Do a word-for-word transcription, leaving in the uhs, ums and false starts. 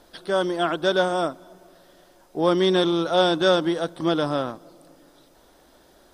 الأحكام أعدلها ومن الآداب أكملها.